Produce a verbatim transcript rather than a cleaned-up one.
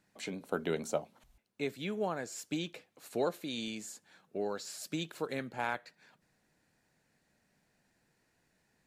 option for doing so. If you want to speak for fees or speak for impact,